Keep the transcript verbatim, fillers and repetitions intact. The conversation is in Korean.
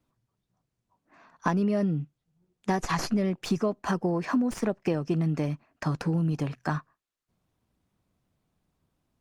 아니면 나 자신을 비겁하고 혐오스럽게 여기는데 더 도움이 될까?